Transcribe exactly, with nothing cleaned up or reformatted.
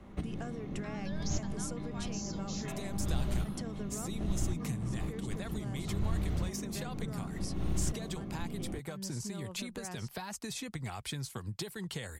The other dragged at the silver chain about her Stamps dot com. Until the seamlessly connect with every major marketplace and shopping carts. Schedule package pickups and see your cheapest and fastest shipping options from different carriers.